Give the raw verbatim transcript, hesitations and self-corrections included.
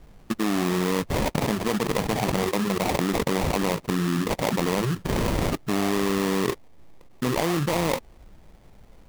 هنظبط الأفراح والأمن اللي حواليك أي حاجة في الأقرب يعني. ومن الأول بقى